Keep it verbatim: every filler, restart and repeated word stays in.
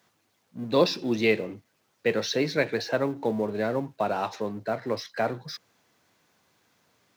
Dos huyeron, pero seis regresaron como ordenaron para afrontar los cargos.